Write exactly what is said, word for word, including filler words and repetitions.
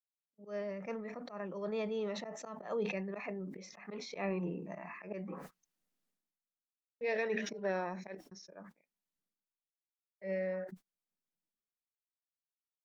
وكانوا بيحطوا على الأغنية دي مشاهد صعبة قوي، كان الواحد ما بيستحملش يعني الحاجات دي. في أغاني كتيرة حلوة الصراحة. آه،